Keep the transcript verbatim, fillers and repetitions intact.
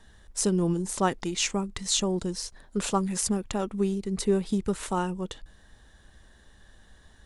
Sir Norman slightly shrugged his shoulders and flung his smoked-out weed into a heap of firewood.